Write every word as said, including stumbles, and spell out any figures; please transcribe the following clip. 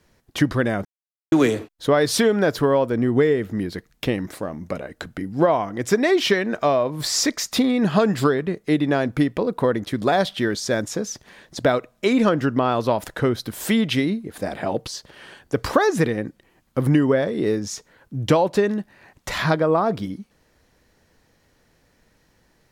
to pronounce. So I assume that's where all the new wave music came from, but I could be wrong. It's a nation of one thousand six hundred eighty-nine people, according to last year's census. It's about eight hundred miles off the coast of Fiji, if that helps. The president of Niue is Dalton Tagalagi.